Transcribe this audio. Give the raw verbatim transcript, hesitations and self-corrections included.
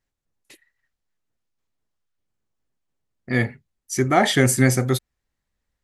É, você dá a chance, né? Se a pessoa